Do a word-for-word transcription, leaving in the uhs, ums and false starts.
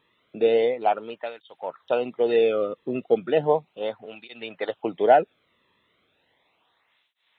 de la Ermita del Socorro. Está dentro de un complejo, es un bien de interés cultural